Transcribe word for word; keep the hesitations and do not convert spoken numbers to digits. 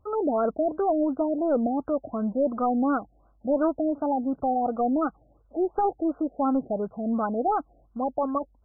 भरपर्दो औजारले माटो खनजोत गर्न र रोपाइँका लागि तयार गर्न कुशल कृषि श्रमिकहरू छन् भनेर म त